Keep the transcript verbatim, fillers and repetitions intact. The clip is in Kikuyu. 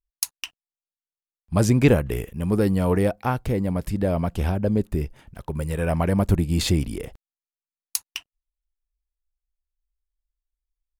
Mazingira Day nĩ mũthenya ũrĩa Akenya matindaga makĩhanda mĩtĩ na kũmenyerera marĩa matũrigicĩirie.